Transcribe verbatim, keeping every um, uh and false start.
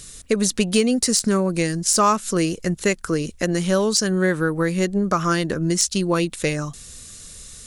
It was beginning to snow again, softly and thickly, and the hills and river were hidden behind a misty white veil.